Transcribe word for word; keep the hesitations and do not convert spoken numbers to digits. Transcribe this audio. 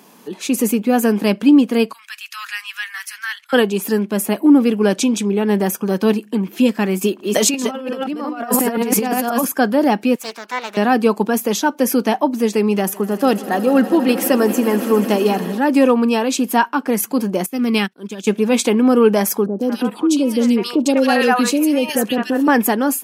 și se situează între primii trei competitori la nivel național, înregistrând peste unu virgulă cinci milioane de ascultători în fiecare zi. Și în valul de primăvară se înregistrează o scădere a pieței totale de radio cu peste șapte sute optzeci de mii de ascultători. Radioul public se menține în frunte, iar Radio România Reșița a crescut de asemenea în ceea ce privește numărul de ascultători cu cincizeci de mii, cu părerea Rechișenii despre performanța noastră.